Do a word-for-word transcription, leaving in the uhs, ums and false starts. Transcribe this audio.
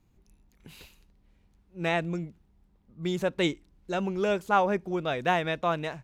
แนนมึงมีสติแล้วมึงเลิกเศร้าให้กูหน่อยได้ไหมตอนเนี้ย